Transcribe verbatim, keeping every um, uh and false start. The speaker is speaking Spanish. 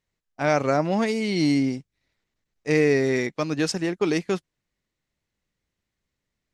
Agarramos y eh, cuando yo salí del colegio